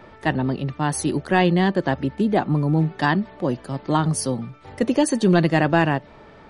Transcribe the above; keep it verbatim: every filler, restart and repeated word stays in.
karena menginvasi Ukraina tetapi tidak mengumumkan boikot langsung. Ketika sejumlah negara barat